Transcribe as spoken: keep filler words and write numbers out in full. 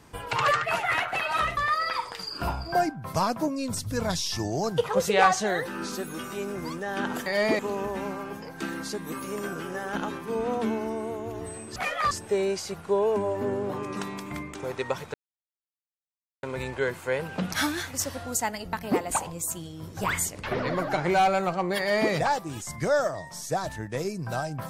May bagong inspirasyon. Ikaw o siya, sir. Sagutin mo na ako. Sagutin mo na ako. Stacy ko. Pwede ba kita maging girlfriend? Ha? Gusto ko po sanang ipakilala sa inyo si Yasser. Eh, magkakilala na kami eh. Daddy's Girl, Saturday, nine